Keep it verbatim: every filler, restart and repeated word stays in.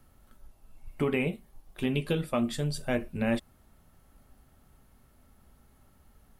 Today, clinical functions at Nash